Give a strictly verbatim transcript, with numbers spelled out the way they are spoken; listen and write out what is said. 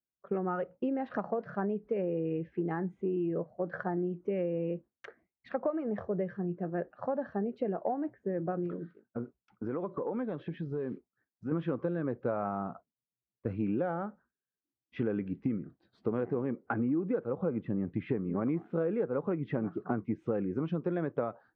כלומר, אם יש לך חוד חנית אה, פיננסי או חוד חנית, אה, יש לך כל מיני חודי חנית, אבל חוד החנית של העומק זה בא מיהודים. אז זה לא רק העומק, אני חושב שזה זה מה שנותן להם את התהילה של הלגיטימיות. זאת אומרת, הם אומרים, אני יהודי, אתה לא יכול להגיד שאני אנטישמי, או אני ישראלי, אתה לא יכול להגיד שאני אנטי ישראלי. זה מה שנותן להם את